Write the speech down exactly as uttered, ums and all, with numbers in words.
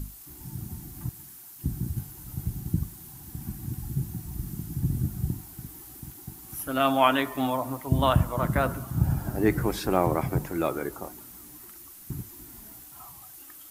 السلام عليكم ورحمة الله وبركاته. عليكم السلام ورحمة الله وبركاته.